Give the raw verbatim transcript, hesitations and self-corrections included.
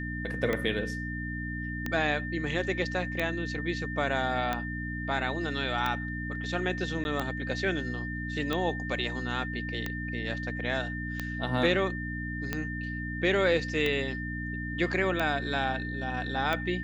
¿A qué te refieres? Eh, imagínate que estás creando un servicio para, para una nueva app, porque usualmente son nuevas aplicaciones, ¿no? Si no, ocuparías una A P I que, que ya está creada. Ajá. Pero, ujú, pero este, yo creo la, la, la, la A P I